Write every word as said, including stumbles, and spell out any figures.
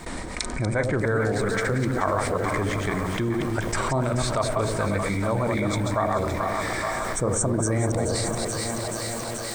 You know, vector variables are extremely powerful because you can do a ton of stuff with them if you know how to use them properly. So some examples.